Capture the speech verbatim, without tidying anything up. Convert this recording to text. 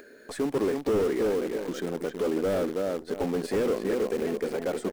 Por la historia, las discusiones de actualidad, se convencieron de que tenían que sacar su